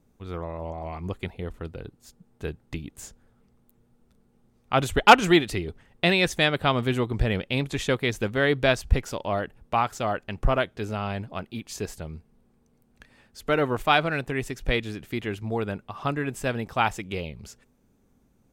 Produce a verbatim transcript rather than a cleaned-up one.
I'm looking here for the the deets. I'll just re- I'll just read it to you. N E S Famicom: A Visual Compendium aims to showcase the very best pixel art, box art, and product design on each system. Spread over five hundred thirty-six pages, it features more than one hundred seventy classic games.